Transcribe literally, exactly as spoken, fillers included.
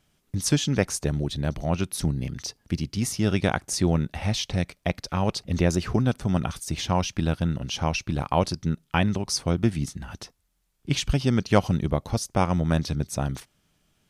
Inzwischen wächst der Mut in der Branche zunehmend, wie die diesjährige Aktion Hashtag Act Out, in der sich hundertfünfundachtzig Schauspielerinnen und Schauspieler outeten, eindrucksvoll bewiesen hat. Ich spreche mit Jochen über kostbare Momente mit seinem